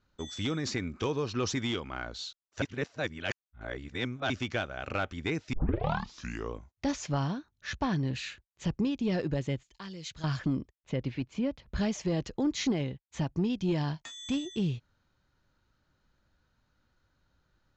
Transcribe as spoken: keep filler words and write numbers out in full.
Opciones en todos los idiomas. Aidem verificada rapidez. Das war Spanisch. Zapmedia übersetzt alle Sprachen. Zertifiziert, preiswert und schnell. zapmedia punkt de